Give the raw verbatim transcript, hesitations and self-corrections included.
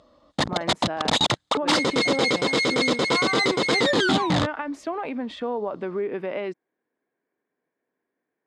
mindset. What makes you feel like that? Um, I don't know, you know, I'm still not even sure what the root of it is.